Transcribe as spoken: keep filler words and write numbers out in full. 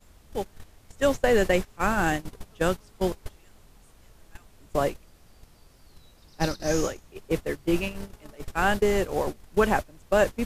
People still say that they find jugs full of gems in the mountains. Like, I don't know, like if they're digging and they find it or what happens, but people